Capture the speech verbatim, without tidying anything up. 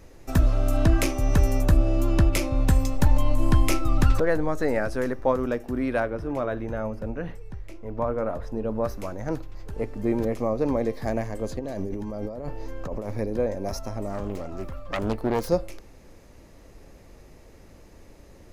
So guys, म चाहिँ यहाँ चाहिँ अहिले परुलाई कुरिरहेको छु, मलाई लिन आउँछन् रे यहाँ बर्गर हाउसनिर बस भने हन एक दुई मिनटमा आउँछन्। मैले खाना खाएको छैन, हामी रुममा गएर कपडा फेरेर यहाँ नास्ता खान आउनु भन्ने भन्ने कुरा छ।